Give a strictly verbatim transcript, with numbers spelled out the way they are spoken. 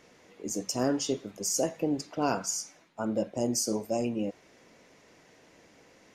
is a township of the second class under Pennsylvania.